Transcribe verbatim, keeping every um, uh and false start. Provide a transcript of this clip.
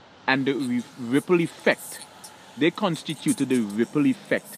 and the ripple effect. They constituted the ripple effect